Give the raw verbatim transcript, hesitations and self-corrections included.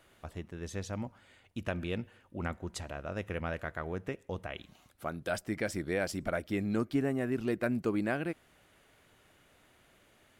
aceite de sésamo y también una cucharada de crema de cacahuete o tahini. Fantásticas ideas. Y para quien no quiera añadirle tanto vinagre,